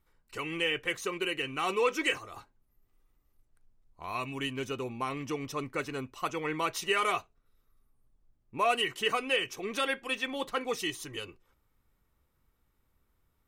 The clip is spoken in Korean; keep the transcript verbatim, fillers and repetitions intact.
경내의 백성들에게 나누어주게 하라. 아무리 늦어도 망종 전까지는 파종을 마치게 하라. 만일 기한 내에 종자를 뿌리지 못한 곳이 있으면